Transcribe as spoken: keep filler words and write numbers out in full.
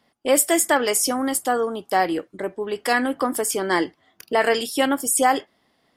Esta estableció un estado unitario, republicano y confesional: la religión oficial.